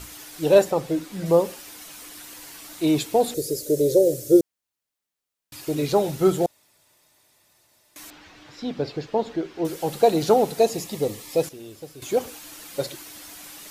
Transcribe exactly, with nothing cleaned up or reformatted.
il reste un peu humain. Et je pense que c'est ce que les gens ont besoin. Ce que les gens ont besoin. Si, parce que je pense que, en tout cas, les gens, en tout cas, c'est ce qu'ils veulent. Ça, c'est, ça, c'est sûr. Parce que